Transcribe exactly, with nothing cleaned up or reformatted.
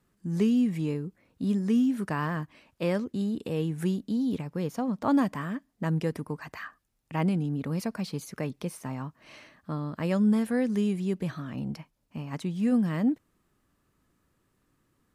leave you. 이 leave가 L-E-A-V-E라고 해서 떠나다, 남겨두고 가다 라는 의미로 해석하실 수가 있겠어요. 어, I'll never leave you behind. 네, 아주 유용한